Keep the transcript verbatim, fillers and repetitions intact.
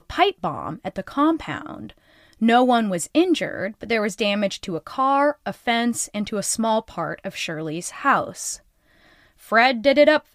pipe bomb at the compound. No one was injured, but there was damage to a car, a fence, and to a small part of Shirley's house. Fred did it up